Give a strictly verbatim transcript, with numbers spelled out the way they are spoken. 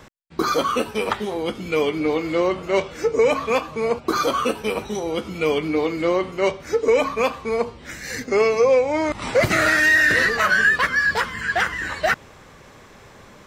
No, no, no, no. No, no, no, no.